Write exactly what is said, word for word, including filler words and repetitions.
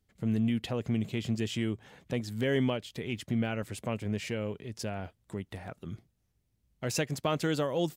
from the new telecommunications issue. Thanks very much to H P Matter for sponsoring the show. It's uh, great to have them. Our second sponsor is our old